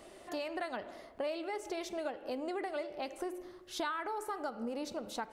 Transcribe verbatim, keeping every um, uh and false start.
കേന്ദ്രങ്ങൾ, റെയിൽവേ സ്റ്റേഷനുകൾ എന്നിവിടങ്ങളിൽ എക്സൈസ് ഷാഡോ സംഘം നിരീക്ഷണം ശക്തി